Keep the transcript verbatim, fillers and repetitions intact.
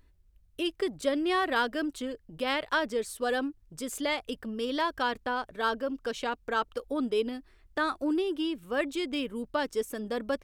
इक जन्या रागम च गैर हाजर स्वरम जिसलै इक मेलाकार्ता रागम कशा प्राप्त होंदे न तां उ'नें गी वर्ज्य दे रूपा च संदर्भत